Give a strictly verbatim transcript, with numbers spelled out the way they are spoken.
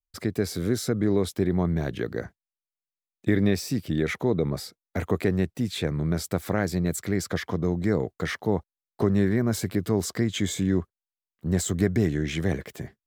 skaitęs visą bylos tyrimo medžiagą. Ir nesykį ieškodamas, ar kokia netyčia numesta frazė neatskleis kažko daugiau, kažko, ko ne vienas iki tol skaičiusiųjų nesugebėjo įžvelgti.